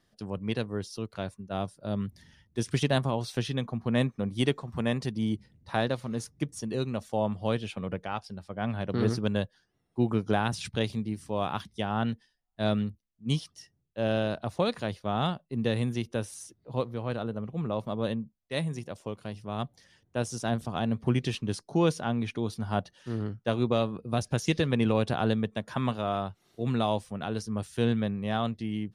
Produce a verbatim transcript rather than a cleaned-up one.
das Wort Metaverse zurückgreifen darf, ähm, das besteht einfach aus verschiedenen Komponenten und jede Komponente, die Teil davon ist, gibt es in irgendeiner Form heute schon oder gab es in der Vergangenheit. Ob mhm. wir jetzt über eine Google Glass sprechen, die vor acht Jahren ähm, nicht äh, erfolgreich war, in der Hinsicht, dass wir heute alle damit rumlaufen, aber in der Hinsicht erfolgreich war, dass es einfach einen politischen Diskurs angestoßen hat mhm. darüber, was passiert denn, wenn die Leute alle mit einer Kamera rumlaufen und alles immer filmen, ja, und die